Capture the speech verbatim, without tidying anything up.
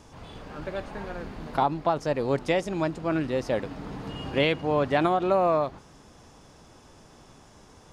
Compulsory వాడు చేసిన మంచి పనులు చేశాడు. రేపు జనవరిలో